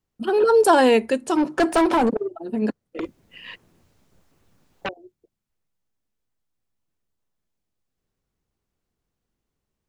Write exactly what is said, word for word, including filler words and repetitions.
상남자의 끝장, 끝장판이라는 생각.